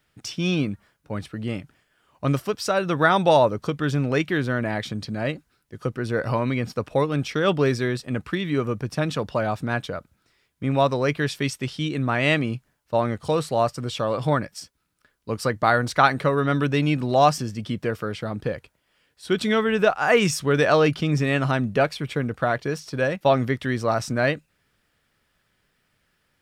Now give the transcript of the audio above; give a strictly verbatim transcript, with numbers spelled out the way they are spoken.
nineteen points per game. On the flip side of the round ball, the Clippers and Lakers are in action tonight. The Clippers are at home against the Portland Trail Blazers in a preview of a potential playoff matchup. Meanwhile, the Lakers face the Heat in Miami following a close loss to the Charlotte Hornets. Looks like Byron Scott and co. remember they need losses to keep their first-round pick. Switching over to the ice, where the L A Kings and Anaheim Ducks return to practice today following victories last night.